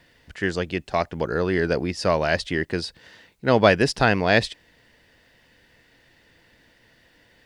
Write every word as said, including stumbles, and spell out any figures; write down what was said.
temperatures like you talked about earlier that we saw last year, because, you know, by this time last year,